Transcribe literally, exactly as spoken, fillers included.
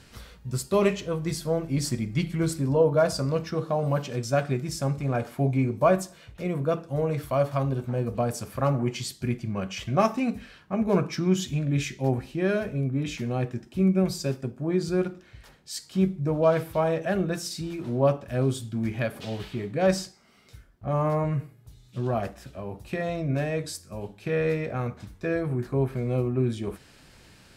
The storage of this phone is ridiculously low, guys. I'm not sure how much exactly it is, something like four gigabytes, and you've got only five hundred megabytes of RAM, which is pretty much nothing. I'm gonna choose English over here, English, United Kingdom, setup wizard, skip the Wi-Fi, and let's see what else do we have over here, guys. Um, right, okay, next, okay, anti-theft, we hope you never lose your